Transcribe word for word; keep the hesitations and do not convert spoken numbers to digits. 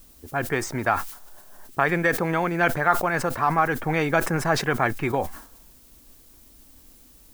발표했습니다. 바이든 대통령은 이날 백악관에서 담화를 통해 이 같은 사실을 밝히고